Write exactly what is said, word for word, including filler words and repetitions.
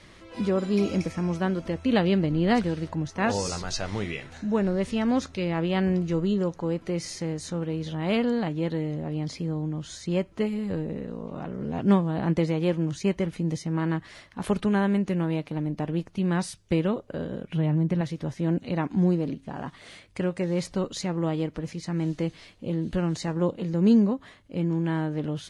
Jordi, empezamos dándote a ti la bienvenida. Jordi, ¿cómo estás? Hola, Masha, muy bien. Bueno, decíamos que habían llovido cohetes eh, sobre Israel. Ayer eh, habían sido unos siete, eh, o a, no, antes de ayer unos siete, el fin de semana. Afortunadamente no había que lamentar víctimas, pero eh, realmente la situación era muy delicada. Creo que de esto se habló ayer precisamente, el, perdón, se habló el domingo en uno de los